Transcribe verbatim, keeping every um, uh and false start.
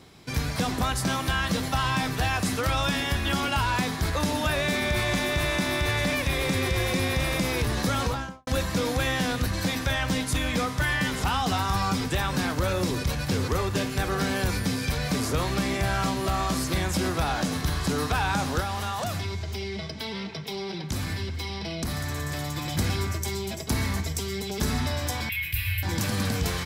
Don't punch no nine to five, that's throwing your life away. Run with the wind, be family to your friends. Hold on down that road, the road that never ends. 'Cause only outlaws can survive, survive, run on.